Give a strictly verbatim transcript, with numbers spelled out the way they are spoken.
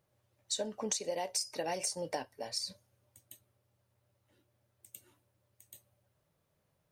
Són considerats treballs notables.